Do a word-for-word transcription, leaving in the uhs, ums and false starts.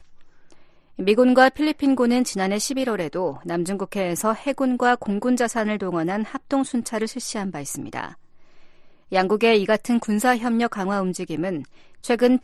미군과 필리핀군은 지난해 십일월에도 남중국해에서 해군과 공군 자산을 동원한 합동순찰을 실시한 바 있습니다. 양국의 이 같은 군사협력 강화 움직임은 최근